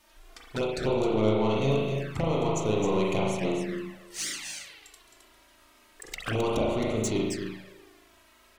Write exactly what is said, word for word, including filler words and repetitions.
Not totally what I want yet. It probably want something more like Gaussian. I want that frequency.